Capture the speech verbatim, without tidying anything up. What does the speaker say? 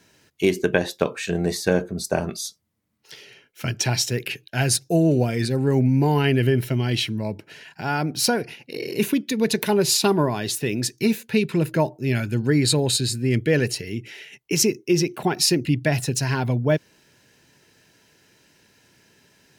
is the best option in this circumstance. Fantastic. As always, a real mine of information, Rob. Um, so if we were to kind of summarise things, if people have got, you know, the resources, the ability, is it is it quite simply better to have a web